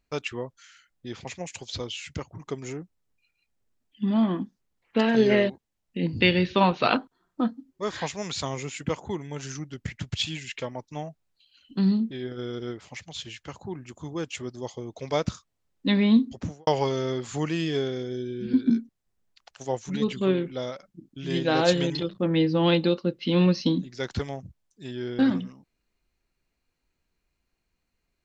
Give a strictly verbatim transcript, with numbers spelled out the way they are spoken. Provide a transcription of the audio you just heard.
ça, tu vois. Et franchement, je trouve ça super cool comme jeu. Hmm, ça a Et euh, l'air intéressant, ça. ouais, franchement, mais c'est un jeu super cool. Moi, je joue depuis tout petit jusqu'à maintenant. Mhm. Et euh, franchement, c'est super cool. Du coup, ouais, tu vas devoir euh, combattre Oui. pour pouvoir euh, voler, euh, pouvoir voler du coup D'autres la, les, la team villages, ennemie. d'autres maisons et d'autres teams aussi. Exactement. Et, euh, Ah,